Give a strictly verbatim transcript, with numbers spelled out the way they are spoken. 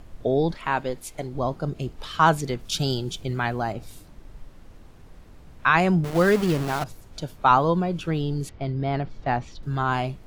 old habits and welcome a positive change in my life. I am worthy enough to follow my dreams and manifest my